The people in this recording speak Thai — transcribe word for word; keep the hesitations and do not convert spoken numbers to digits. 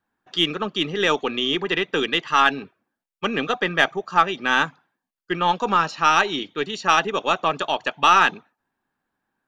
กินก็ต้องกินให้เร็วกว่านี้เพื่อจะได้ตื่นได้ทันมันเหมือนก็เป็นแบบทุกครั้งอีกนะคือน้องก็มาช้าอีกโดยที่ช้าที่บอกว่าตอนจะออกจากบ้าน